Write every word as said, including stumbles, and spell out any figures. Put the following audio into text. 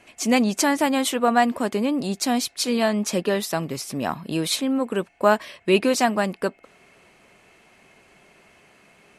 지난 이천사 년 출범한 쿼드는 이천십칠 년 재결성됐으며 이후 실무그룹과 외교장관급